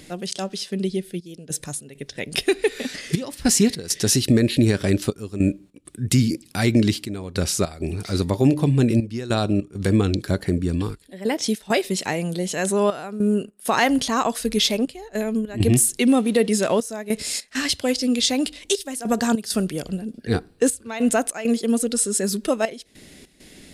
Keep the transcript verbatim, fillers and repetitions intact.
Aber ich glaube, ich finde hier für jeden das passende Getränk. Wie oft passiert es, dass sich Menschen hier rein verirren, die eigentlich genau das sagen? Also warum kommt man in einen Bierladen, wenn man gar kein Bier mag? Relativ häufig eigentlich. Also ähm, vor allem klar auch für Geschenke. Ähm, da mhm. gibt es immer wieder diese Aussage, ah, ich bräuchte ein Geschenk, ich weiß aber gar nichts von Bier. Und dann ja. ist mein Satz eigentlich immer so, das ist ja super, weil ich